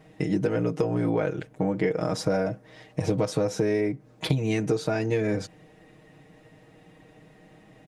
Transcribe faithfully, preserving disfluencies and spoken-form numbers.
Y yo también lo tomo igual, como que, o sea, eso pasó hace quinientos años.